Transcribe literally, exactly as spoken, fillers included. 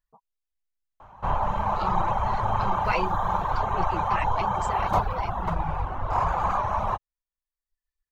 Ờ, ờ, vậy công việc hiện tại của em thì sao? Em giúp là em làm